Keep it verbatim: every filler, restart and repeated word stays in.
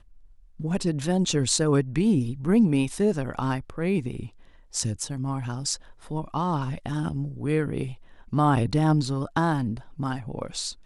"What adventure so it be? Bring me thither, I pray thee," said Sir Marhaus, "for I am weary, my damsel and my horse."